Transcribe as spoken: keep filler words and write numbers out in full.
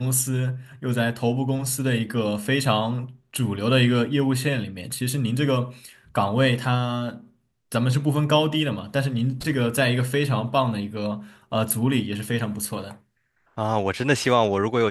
公司，又在头部公司的一个非常主流的一个业务线里面。其实您这个岗位它，咱们是不分高低的嘛，但是您这个在一个非常棒的一个呃组里也是非常不错的。啊，我真的希望我如果有